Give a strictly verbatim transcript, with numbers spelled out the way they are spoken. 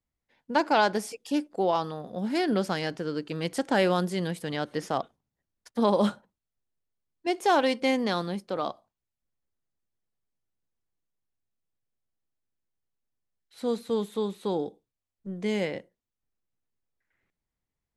だから私結構あの、お遍路さんやってた時めっちゃ台湾人の人に会ってさ。そう。めっちゃ歩いてんねん、あの人ら。そうそうそうそう。で、